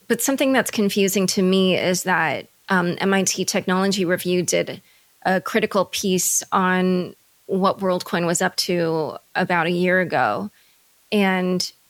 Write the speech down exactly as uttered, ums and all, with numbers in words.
But something that's confusing to me is that um, M I T Technology Review did a critical piece on what WorldCoin was up to about a year ago. And